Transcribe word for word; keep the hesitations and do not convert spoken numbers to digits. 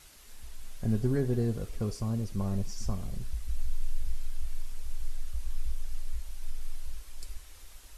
And the derivative of cosine is minus sine.